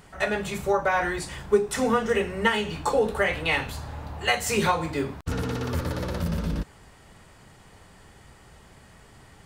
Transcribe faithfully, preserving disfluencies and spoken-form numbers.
M M G four batteries with two hundred ninety cold cranking amps. Let's see how we do.